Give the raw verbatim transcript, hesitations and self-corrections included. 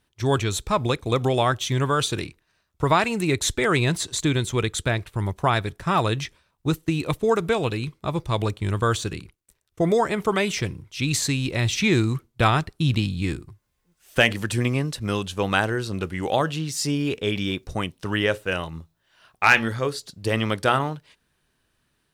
Georgia's public liberal arts university, providing the experience students would expect from a private college with the affordability of a public university. For more information, g c s u dot e d u. Thank you for tuning in to Milledgeville Matters on W R G C eighty-eight point three F M. I'm your host, Daniel McDonald.